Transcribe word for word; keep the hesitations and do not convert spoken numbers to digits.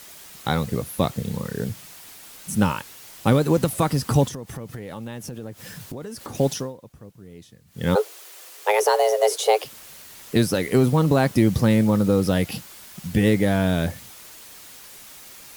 I don't give a fuck anymore, dude. It's not. Like, what, what the fuck is cultural appropriation on that subject? Like, what is cultural appropriation? You know? Like, I saw this this chick. It was like, it was one black dude playing one of those, like, big, uh,